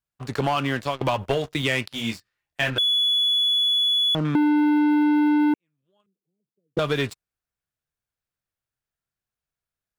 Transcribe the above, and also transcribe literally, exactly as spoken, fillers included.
to come on here and talk about both the Yankees and the of it. It's